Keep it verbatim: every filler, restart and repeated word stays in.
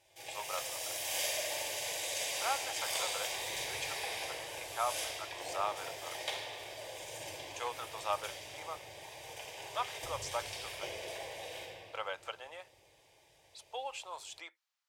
Zobraz na trh. Vráťme sa k Zebre, zvyčka konkrétne chápe ako záver archu. Čoho tento záver vyplýva? Napríklad z takýchto tvrdení. Prvé tvrdenie. Spoločnosť vždy